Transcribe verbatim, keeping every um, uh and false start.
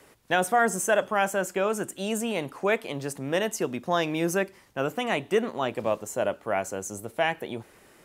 Now, as far as the setup process goes, it's easy and quick. In just minutes, you'll be playing music. Now, the thing I didn't like about the setup process is the fact that you